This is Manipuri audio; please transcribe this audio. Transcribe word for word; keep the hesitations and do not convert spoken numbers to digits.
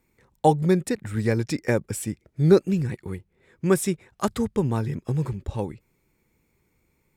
ꯑꯣꯒꯃꯦꯟꯇꯦꯗ ꯔꯤꯌꯦꯂꯤꯇꯤ ꯑꯦꯞ ꯑꯁꯤ ꯉꯛꯅꯤꯡꯉꯥꯏ ꯑꯣꯏ꯫ ꯃꯁꯤ ꯑꯇꯣꯞꯄ ꯃꯥꯂꯦꯝ ꯑꯃꯒꯨꯝ ꯐꯥꯎꯏ꯫